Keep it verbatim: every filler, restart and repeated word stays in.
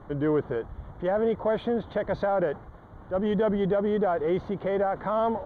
to do with it. If you have any questions, check us out at w w w dot a c k dot com